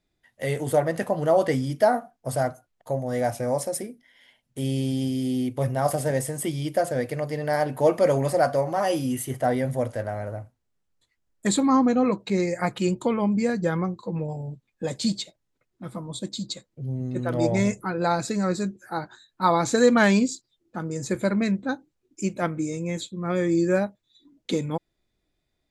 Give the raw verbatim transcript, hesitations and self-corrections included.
Eh, usualmente es como una botellita, o sea, como de gaseosa, así. Y pues nada, o sea, se ve sencillita, se ve que no tiene nada de alcohol, pero uno se la toma y sí está bien fuerte, la verdad. Eso es más o menos lo que aquí en Colombia llaman como la chicha, la famosa chicha, que Mm, también es- No. la hacen a veces a, a base de maíz, también se fermenta y también es una bebida que no